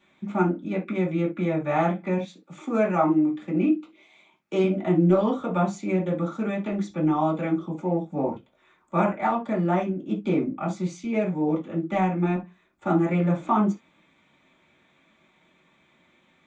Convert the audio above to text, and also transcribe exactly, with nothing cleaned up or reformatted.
van E P W P-werkers voorrang moet geniet en 'n nul-gebaseerde begrotingsbenadering gevolg word, waar elke lyn-item assesseer word in terme van relevans